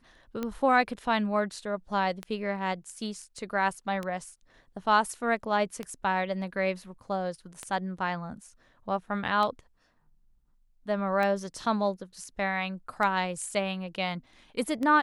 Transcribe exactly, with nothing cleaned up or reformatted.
but before I could find words to reply, the figure had ceased to grasp my wrist. The phosphoric lights expired, and the graves were closed with a sudden violence, while from out them arose a tumult of despairing cries, saying again, "Is it not